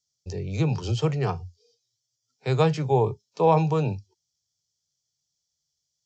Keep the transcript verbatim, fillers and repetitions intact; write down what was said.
근데 이게 무슨 소리냐 해가지고 또 한번